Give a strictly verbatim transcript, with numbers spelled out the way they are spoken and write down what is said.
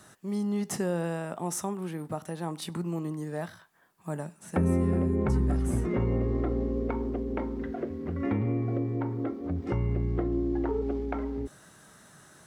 minutes euh, ensemble où je vais vous partager un petit bout de mon univers. Voilà, c'est assez euh, divers.